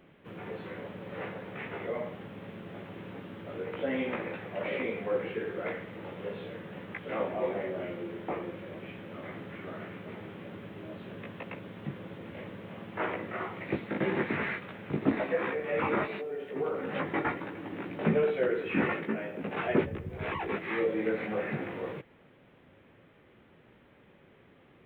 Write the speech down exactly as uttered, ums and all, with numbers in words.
The same machine works here, right? Yes, sir. So, okay. No, sir, it's a shame. I, I, it really doesn't work.